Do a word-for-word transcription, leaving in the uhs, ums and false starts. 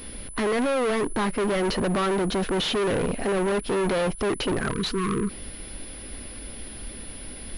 I never went back again to the bondage of machinery and a working day thirteen hours long.